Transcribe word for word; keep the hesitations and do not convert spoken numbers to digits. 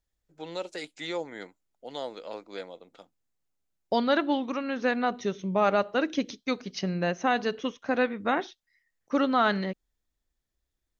Bunları da ekliyor muyum? Onu al- algılayamadım tam. Onları bulgurun üzerine atıyorsun. Baharatları, kekik yok içinde. Sadece tuz, karabiber, kuru nane.